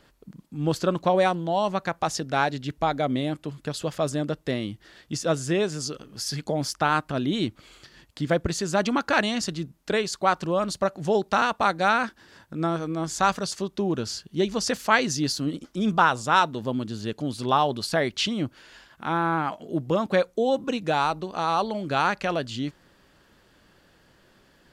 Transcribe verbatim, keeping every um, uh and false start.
mostrando qual é a nova capacidade de pagamento que a sua fazenda tem. E às vezes se constata ali que vai precisar de uma carência de três, quatro anos para voltar a pagar na, nas safras futuras. E aí você faz isso embasado, vamos dizer, com os laudos certinho, a, o banco é obrigado a alongar aquela dívida.